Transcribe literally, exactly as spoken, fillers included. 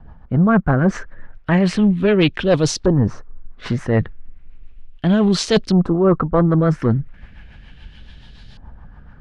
"In my palace I have some very clever spinners," she said, "and I will set them to work upon the muslin."